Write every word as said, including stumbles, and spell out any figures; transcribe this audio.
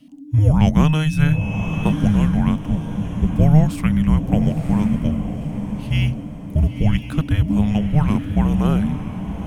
মোৰ লগা নাই যে আপোনাৰ ল'ৰাটো ওপৰৰ শ্ৰেণীলৈ প্ৰমোট কৰা হ'ব। সি কোনো পৰীক্ষাতে ভাল নম্বৰ লাভ কৰা নাই।